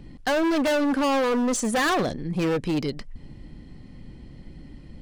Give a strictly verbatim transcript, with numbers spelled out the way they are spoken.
"Only go and call on Missus Allen," he repeated.